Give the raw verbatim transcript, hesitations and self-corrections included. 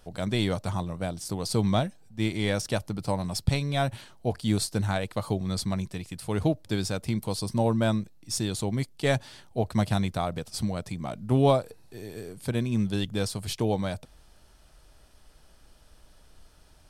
Frågan det är ju att det handlar om väldigt stora summor. Det är skattebetalarnas pengar och just den här ekvationen som man inte riktigt får ihop, det vill säga timkostnadsnormen si och så mycket och man kan inte arbeta så många timmar. Då för den invigde så förstår man att